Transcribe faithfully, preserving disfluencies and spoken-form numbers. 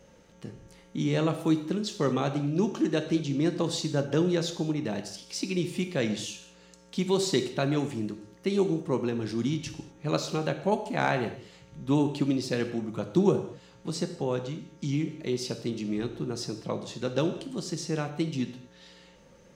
e ela foi transformada em núcleo de atendimento ao cidadão e às comunidades. O que significa isso? Que você que está me ouvindo tem algum problema jurídico relacionado a qualquer área do que o Ministério Público atua, você pode ir a esse atendimento na Central do Cidadão, que você será atendido.